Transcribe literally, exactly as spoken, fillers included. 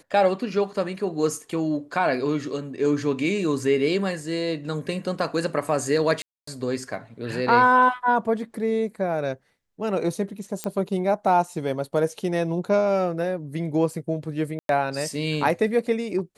Cara, outro jogo também que eu gosto, que eu, cara, eu, eu joguei, eu zerei, mas eh, não tem tanta coisa pra fazer, é o Watch Dogs dois, cara. Eu zerei. Ah, pode crer, cara. Mano, eu sempre quis que essa franquia engatasse, velho, mas parece que, né, nunca, né, vingou assim como podia vingar, né? Aí Sim. teve aquele,